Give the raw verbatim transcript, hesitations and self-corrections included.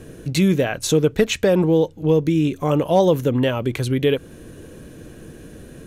do that. So the pitch bend will, will be on all of them now because we did it